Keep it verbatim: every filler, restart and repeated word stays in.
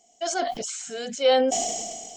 就是时间